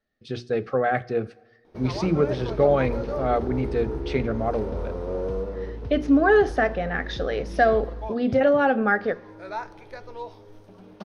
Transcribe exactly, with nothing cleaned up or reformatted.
just a proactive, we see where this is going, uh, we need to change our model a little bit? It's more the second, actually. So we did a lot of market